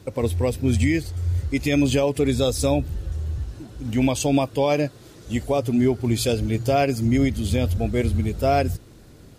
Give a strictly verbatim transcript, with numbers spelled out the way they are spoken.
para os próximos dias e temos já autorização de uma somatória de quatro mil policiais militares, mil e duzentos bombeiros militares.